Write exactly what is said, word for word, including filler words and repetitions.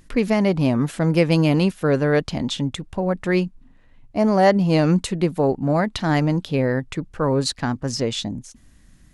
prevented him from giving any further attention to poetry and led him to devote more time and care to prose compositions.